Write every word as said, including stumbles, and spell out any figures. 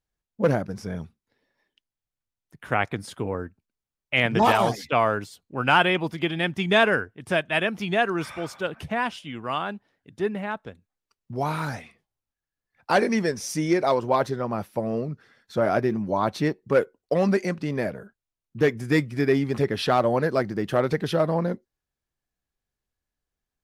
What happened, Sam? The Kraken scored, and the Why? Dallas Stars were not able to get an empty netter. It's that that empty netter is supposed to cash you, Ron. It didn't happen. Why? I didn't even see it. I was watching it on my phone, so I, I didn't watch it. But on the empty netter, they, did they did they even take a shot on it? Like, did they try to take a shot on it?